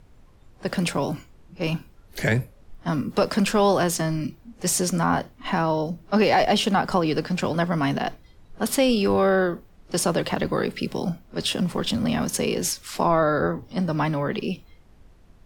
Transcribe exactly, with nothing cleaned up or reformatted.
the control. Okay. Okay. Um, but control as in, this is not how... Okay, I, I should not call you the control. Never mind that. Let's say you're this other category of people, which unfortunately I would say is far in the minority.